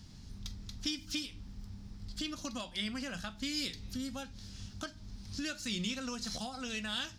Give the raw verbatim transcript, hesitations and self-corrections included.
พี่พี่พี่เป็นคนบอกเองไม่ใช่เหรอครับพี่พี่ว่าก็เลือกสีนี้กันโดยเฉพาะเลยนะ